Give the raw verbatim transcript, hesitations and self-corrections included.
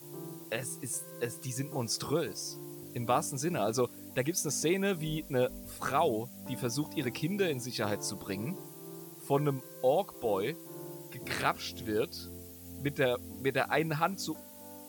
es ist, es, die sind monströs. Im wahrsten Sinne. Also, da gibt es eine Szene, wie eine Frau, die versucht, ihre Kinder in Sicherheit zu bringen, von einem Ork-Boy gekrapscht wird, mit der, mit der einen Hand so